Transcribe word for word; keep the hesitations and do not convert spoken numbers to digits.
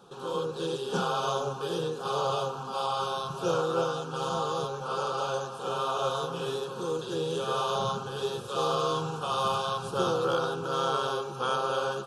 ทุติยามปิธัมมังสรณังคัจฉามิทุติยามปิสังฆังสรณังคัจ